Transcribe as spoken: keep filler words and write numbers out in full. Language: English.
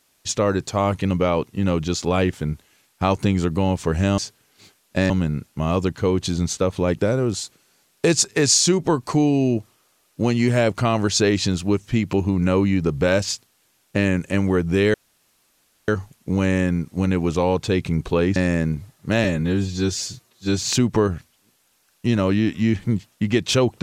started talking about, you know, just life and how things are going for him and, and my other coaches and stuff like that. It was, it's, it's super cool when you have conversations with people who know you the best and, and were there when, when it was all taking place. And man, it was just, just super, you know, you, you, you get choked